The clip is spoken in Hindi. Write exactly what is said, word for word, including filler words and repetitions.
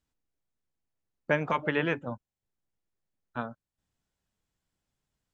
पेन कॉपी ले लेता हूँ। हाँ।